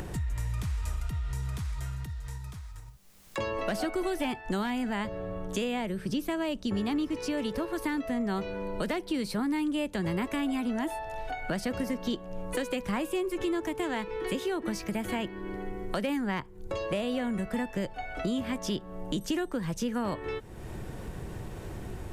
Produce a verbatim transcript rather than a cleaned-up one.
和食御膳のあえは ジェイアール 藤沢駅南口より徒歩さんぷんの小田急湘南ゲートななかいにあります。和食好き、そして海鮮好きの方はぜひお越しください。お電話 ゼロよんろくろく にーはち いちろくはちご